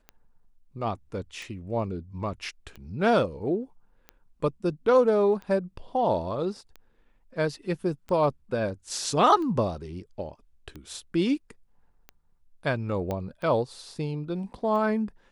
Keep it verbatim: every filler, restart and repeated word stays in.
Not that she wanted much to know, but the dodo had paused, as if it thought that somebody ought to speak, and no one else seemed inclined